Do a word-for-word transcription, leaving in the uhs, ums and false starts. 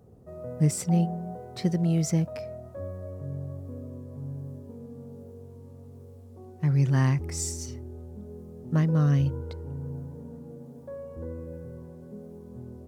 listening to the music. I relax my mind.